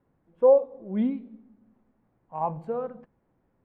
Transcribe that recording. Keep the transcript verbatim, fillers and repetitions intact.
So we observe